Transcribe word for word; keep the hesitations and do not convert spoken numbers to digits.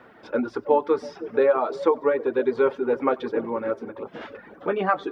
And the supporters, they are so great that they deserve it as much as everyone else in the club. When you have